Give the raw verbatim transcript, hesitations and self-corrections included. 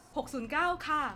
หกศูนย์เก้าค่ะ